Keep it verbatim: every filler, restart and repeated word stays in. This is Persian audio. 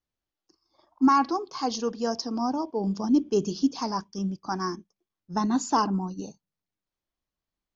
مردم تجربیات ما را به عنوان بدهی تلقی می کنند و نه سرمایه.